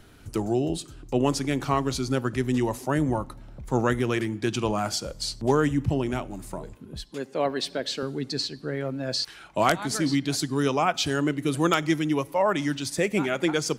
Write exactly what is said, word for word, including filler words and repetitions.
the rules. But once again, Congress has never given you a framework for regulating digital assets. Where are you pulling that one from? With all respect, sir, we disagree on this. Oh, I Congress, can see we disagree a lot, Chairman, because we're not giving you authority. You're just taking it. I think that's a